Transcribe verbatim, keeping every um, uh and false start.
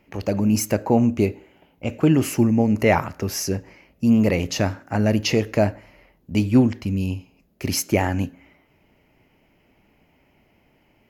protagonista compie è quello sul monte Athos, in Grecia, alla ricerca degli ultimi cristiani.